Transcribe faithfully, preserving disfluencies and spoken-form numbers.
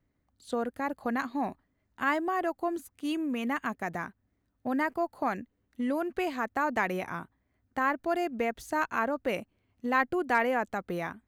ᱥᱚᱨᱠᱟᱨ ᱠᱷᱚᱱᱟᱜ ᱦᱚᱸ ᱟᱭᱢᱟ ᱨᱚᱠᱚᱢ ᱥᱠᱤᱢ ᱢᱮᱱᱟᱜ ᱟᱠᱟᱫᱟ, ᱚᱱᱟ ᱠᱚ ᱠᱷᱚᱱ ᱞᱳᱱ ᱯᱮ ᱦᱟᱛᱟᱣ ᱫᱟᱲᱮᱭᱟᱜᱼᱟ, ᱛᱟᱨᱯᱚᱨᱮ ᱵᱮᱵᱥᱟ ᱟᱨᱚ ᱯᱮ ᱞᱟᱹᱴᱩ ᱫᱟᱲᱮᱭᱟᱛᱟᱯᱮᱭᱟ ᱾